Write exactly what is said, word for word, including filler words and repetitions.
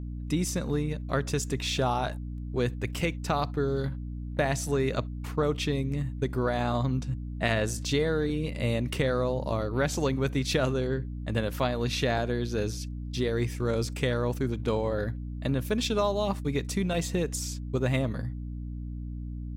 decently artistic shot with the cake topper fastly approaching the ground as Jerry and Carol are wrestling with each other, and then it finally shatters as Jerry throws Carol through the door. And to finish it all off, we get two nice hits with a hammer.